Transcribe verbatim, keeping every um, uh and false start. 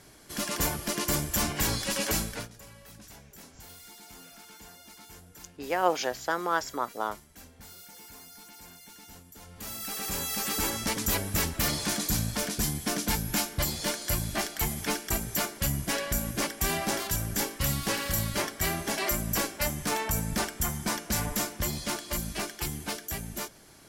Я уже сама смогла.